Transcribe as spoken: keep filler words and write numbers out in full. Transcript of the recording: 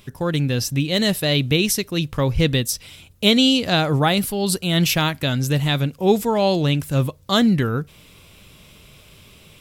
recording this, the N F A basically prohibits any uh, rifles and shotguns that have an overall length of under